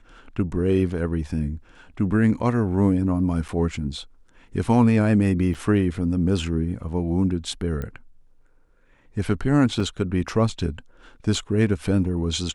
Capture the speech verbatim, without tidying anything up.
to brave everything, to bring utter ruin on my fortunes, if only I may be free from the misery of a wounded spirit. If appearances could be trusted, this great offender was as